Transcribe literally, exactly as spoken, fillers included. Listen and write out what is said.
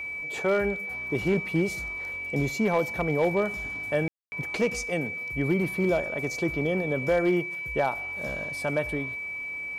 Turn the heel piece and you see how it's coming over and it clicks in. You really feel like, like it's clicking in in a very yeah, uh, symmetric